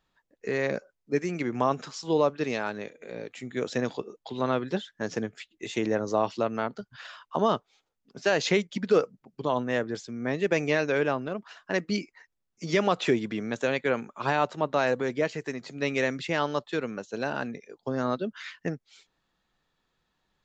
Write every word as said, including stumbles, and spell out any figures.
e, dediğin gibi mantıksız olabilir yani. E, çünkü seni ku- kullanabilir. Yani senin fik- şeylerin, zaafların artık. Ama mesela şey gibi de bunu anlayabilirsin bence. Ben genelde öyle anlıyorum. Hani bir yem atıyor gibiyim. Mesela örnek veriyorum, hayatıma dair böyle gerçekten içimden gelen bir şey anlatıyorum mesela. Hani konuyu anlatıyorum. Hani